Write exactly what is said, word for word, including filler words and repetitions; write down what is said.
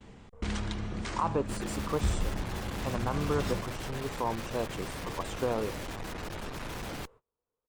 Abetz is a Christian and a member of the Christian Reformed Churches of Australia.